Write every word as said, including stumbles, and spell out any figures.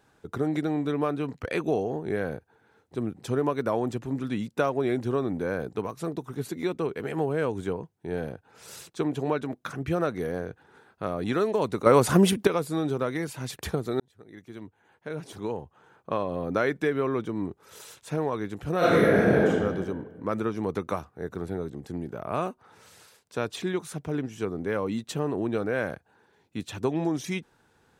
그런 기능들만 좀 빼고 예. 좀 저렴하게 나온 제품들도 있다고 얘기 들었는데 또 막상 또 그렇게 쓰기가 또 애매모호해요, 그죠? 예, 좀 정말 좀 간편하게 아, 이런 거 어떨까요? 삼십 대가 쓰는 전화기, 사십 대가 쓰는 전화기 이렇게 좀 해가지고 어, 나이대별로 좀 사용하기 좀 편하게 좀이라도 좀 만들어주면 어떨까? 예, 그런 생각이 좀 듭니다. 자, 칠육사팔 님 주셨는데요. 이천오 년에 이 자동문 스위치